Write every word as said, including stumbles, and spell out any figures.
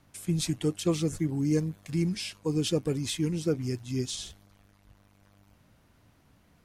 Fins i tot se'ls atribuïen crims o desaparicions de viatgers.